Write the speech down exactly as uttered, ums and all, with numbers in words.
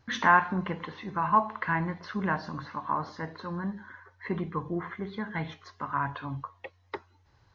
Staaten gibt es überhaupt keine Zulassungsvoraussetzungen für die berufliche Rechtsberatung.